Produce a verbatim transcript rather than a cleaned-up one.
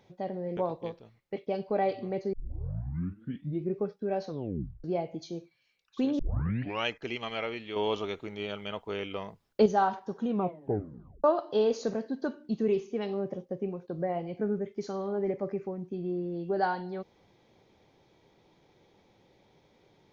all'interno del Ho gioco, capito. perché ancora i Mhm. metodi di agricoltura sono sovietici. Sì, Quindi, sì. Non hai il clima meraviglioso, che quindi almeno quello. esatto, clima poco e soprattutto i turisti vengono trattati molto bene, proprio perché sono una delle poche fonti di guadagno